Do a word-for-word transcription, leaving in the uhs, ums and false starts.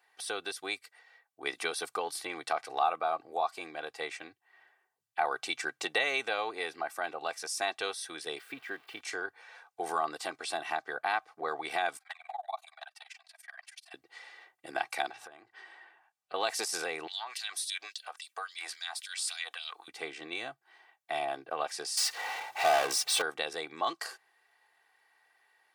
episode this week with Joseph Goldstein. We talked a lot about walking meditation. Our teacher today, though, is my friend Alexis Santos, who's a featured teacher over on the ten percent Happier app, where we have many more walking meditations if you're interested in that kind of thing. Alexis is a longtime student of the Burmese master Sayadaw U Tejaniya, and Alexis has served as a monk